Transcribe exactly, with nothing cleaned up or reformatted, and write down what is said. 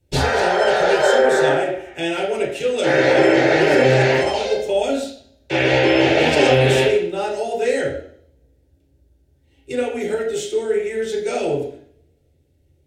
I want to commit suicide and I want to kill everybody. Isn't that probable cause? It's obviously not all there. You know, we heard the story years ago of